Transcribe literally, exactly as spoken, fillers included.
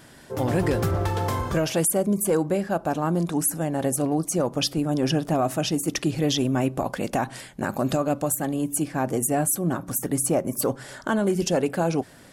O R G. Prošle sedmice u be ha parlamentu usvojena rezolucija o poštivanju žrtava fašističkih režima i pokreta. Nakon toga poslanici ha de zea su napustili sjednicu. Analitičari kažu